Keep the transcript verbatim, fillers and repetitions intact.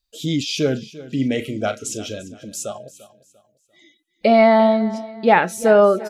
he should be making that decision himself. And yeah, so